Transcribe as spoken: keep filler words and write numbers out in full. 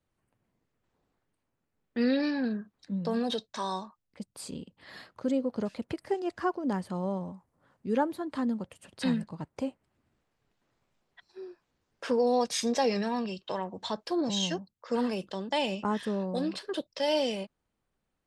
음, 음, 너무 좋다. 그치. 그리고 그렇게 피크닉 하고 나서 유람선 타는 것도 좋지 않을 음, 것 같아? 그거 진짜 유명한 게 있더라고. 바토모슈? 어, 그런 게 있던데 맞아. 엄청 좋대.